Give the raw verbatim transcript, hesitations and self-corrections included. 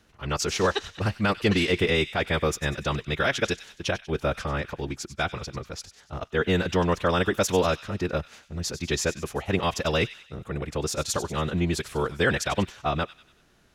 I'm not so sure. Mount Kimby, a k a. Kai Campos and Dominic Maker. I actually got to, to chat with uh, Kai a couple of weeks back when I was at MoFest uh, up there in Durham, North Carolina. Great festival. Uh, Kai did a, a nice uh, D J set before heading off to L A, uh, according to what he told us, uh, to start working on uh, new music for their next album. Uh, Mount